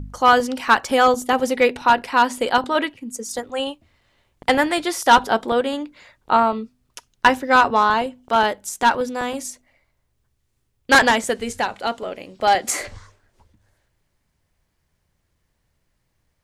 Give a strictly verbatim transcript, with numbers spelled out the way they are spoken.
Claws and Cattails. That was a great podcast. They uploaded consistently, and then they just stopped uploading. Um, I forgot why, but that was nice. Not nice that they stopped uploading, but